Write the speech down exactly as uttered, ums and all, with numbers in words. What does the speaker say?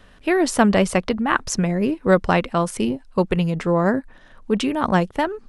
"Here are some dissected maps, Mary," replied Elsie, opening a drawer. "Would you not like them?"